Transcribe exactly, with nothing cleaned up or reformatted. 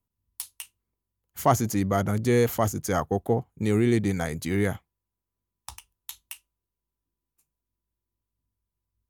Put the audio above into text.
Fásitì Ìbàdàn jẹ́ fásitì àkọ́kọ́ ní orílẹ̀-èdè Nàìjíríà.